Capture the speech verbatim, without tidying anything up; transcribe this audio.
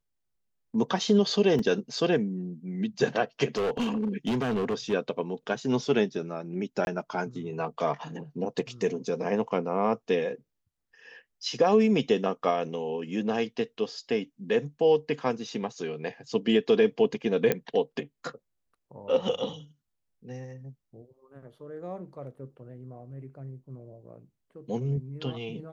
昔のソ連じゃ、ソ連じゃないけど、今のロシアとか昔のソ連じゃないみたいな感じになんかなってきてるんじゃないのかなって。違う意味でなんかあの、ユナイテッドステイト、連邦って感じしますよね。ソビエト連邦的な連邦っていうか。ああ、ねえ、僕もね、それがあるからちょっとね、今アメリカに行くのが、ちょっとね、本二当の、二に、の